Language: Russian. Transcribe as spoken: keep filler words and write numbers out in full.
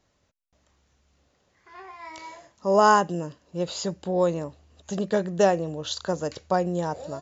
ладно я все понял ты никогда не можешь сказать понятно